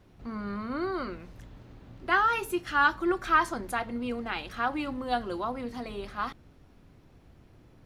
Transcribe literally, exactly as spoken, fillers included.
อืมได้สิคะคุณลูกค้าสนใจเป็นวิวไหนคะวิวเมืองหรือว่าวิวทะเลคะ